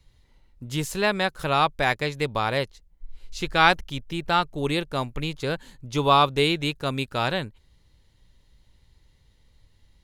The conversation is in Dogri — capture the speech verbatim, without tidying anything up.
जिसलै में खराब पैकेज दे बारै च शिकायत कीती तां कूरियर कंपनी च जवाबदेही दी कमी कारण